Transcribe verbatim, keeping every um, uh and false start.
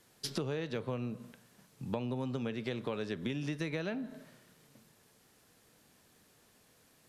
সুস্থ হয়ে যখন বঙ্গবন্ধু মেডিকেল কলেজে বিল দিতে গেলেন,